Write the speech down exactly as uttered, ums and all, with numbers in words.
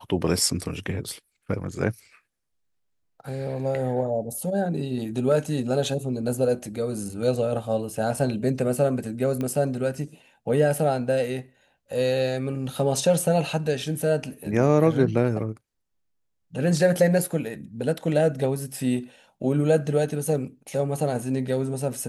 خطوبة لسه انت مش جاهز. فاهم ازاي؟ ايوه والله، هو بس هو يعني دلوقتي اللي انا شايفه ان الناس بدات تتجوز وهي صغيره خالص. يعني مثلا البنت مثلا بتتجوز مثلا دلوقتي وهي مثلا عندها ايه، آه من خمستاشر سنه لحد عشرين سنه. يا راجل، الرينج لا يا راجل. ده الرينج ده بتلاقي الناس كل البلاد كلها اتجوزت فيه. والولاد دلوقتي مثلا تلاقيهم مثلا عايزين يتجوزوا مثلا في